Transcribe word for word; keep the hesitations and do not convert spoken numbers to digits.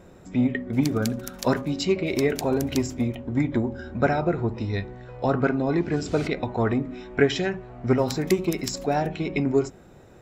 speed we one और पीछे के एयर कॉलम की स्पीड वी टू बराबर होती है और बर्नौली प्रिंसिपल के अकॉर्डिंग प्रेशर वेलोसिटी के स्क्वायर के इनवर्स